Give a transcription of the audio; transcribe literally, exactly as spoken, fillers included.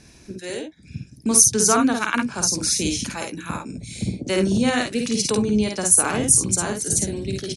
will, muss besondere Anpassungsfähigkeiten haben. Denn hier wirklich dominiert das Salz und Salz ist ja nun wirklich